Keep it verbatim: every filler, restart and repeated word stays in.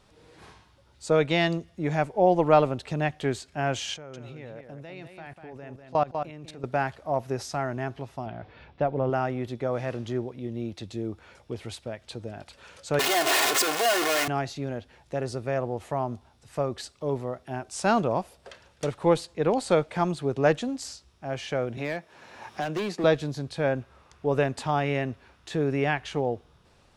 So again, you have all the relevant connectors as shown here, and they in fact will then plug into the back of this Siren amplifier that will allow you to go ahead and do what you need to do with respect to that. So again, it's a very, very nice unit that is available from the folks over at Soundoff. But of course, it also comes with legends, as shown here, and these legends in turn will then tie in to the actual